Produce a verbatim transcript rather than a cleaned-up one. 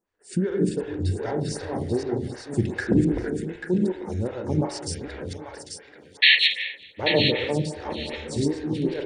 Fürbitte und Geister hoch für die Königin und alle Masken. Meiner Bekannten sehen wir